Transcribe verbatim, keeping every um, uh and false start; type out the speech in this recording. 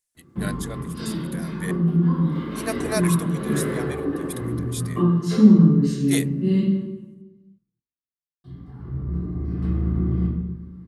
が違ってきたしみたいなんで、いなくなる人もいたりして、辞めるっていう人もいたりして。あ、そうなんですね。でえ